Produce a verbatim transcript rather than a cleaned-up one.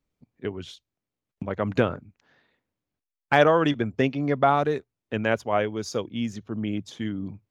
It was like, I'm done. I had already been thinking about it, and that's why it was so easy for me to